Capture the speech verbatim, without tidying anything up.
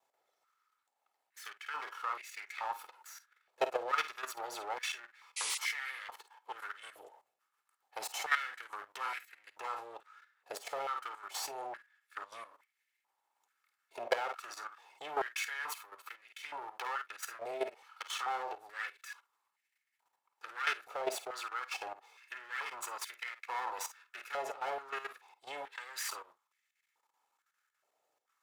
So turn to Christ in confidence that the light of his resurrection has triumphed over evil, has triumphed over death and the devil, has triumphed over sin for you. In baptism, you were transferred from the kingdom of darkness and made a child of light. The light of Christ's resurrection enlightens us with that promise, because I live, you also